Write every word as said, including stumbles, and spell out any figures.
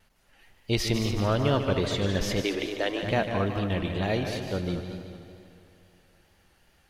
Ese mismo año apareció en la serie británica Ordinary Lies, donde